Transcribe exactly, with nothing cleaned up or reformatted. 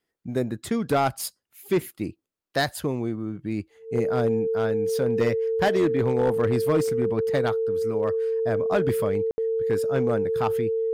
And then the two dots, fifty. That's when we will be uh, on, on Sunday. Paddy will be hungover. His voice will be about ten octaves lower. Um, I'll be fine because I'm on the coffee.